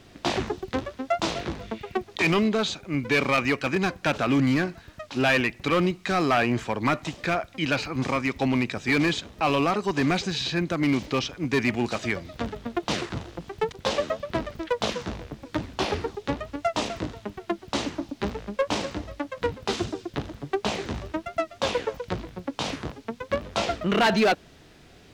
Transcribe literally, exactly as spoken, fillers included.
En ondas de Radiocadena Cataluña, la electrónica, la informática y las radiocomunicaciones a lo largo de más de sesenta minutos de divulgación. Radio